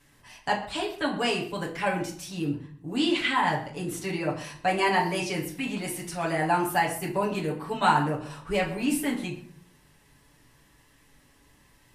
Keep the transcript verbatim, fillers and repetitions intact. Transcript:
that paved the way for the current team we have in studio. Banyana legends Fikile Sithole alongside Sibongile Khumalo, who have recently